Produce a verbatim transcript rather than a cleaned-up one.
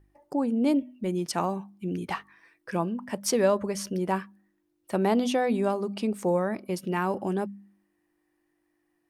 맡고 있는 매니저입니다. 그럼 같이 외워보겠습니다. The manager you are looking for is now on a